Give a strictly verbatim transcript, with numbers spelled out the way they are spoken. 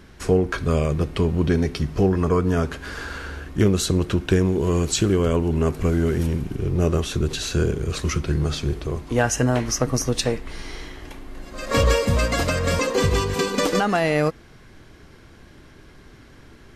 folk, da, da to bude neki polunarodnjak. I onda sam na tu temu uh, cijeli ovaj album napravio i nadam se da će se slušateljima svidjeti. Ja se nadam u svakom slučaju. Nama je